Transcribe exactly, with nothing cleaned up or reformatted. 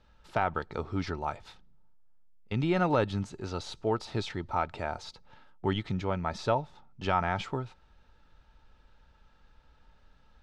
fabric of Hoosier life. Indiana Legends is a sports history podcast where you can join myself, John Ashworth,